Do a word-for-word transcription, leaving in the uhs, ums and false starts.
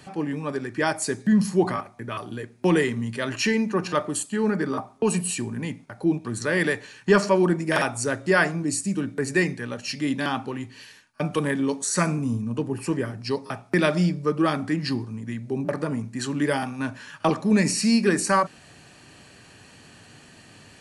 Napoli, una delle piazze più infuocate dalle polemiche. Al centro c'è la questione della posizione netta contro Israele e a favore di Gaza, che ha investito il presidente dell'Arcigay Napoli, Antonello Sannino, dopo il suo viaggio a Tel Aviv durante i giorni dei bombardamenti sull'Iran. Alcune sigle